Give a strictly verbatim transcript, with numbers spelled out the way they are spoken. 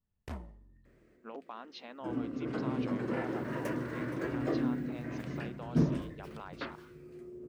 老闆請我去尖沙咀歌喉路嘅間餐廳食西多士飲奶茶。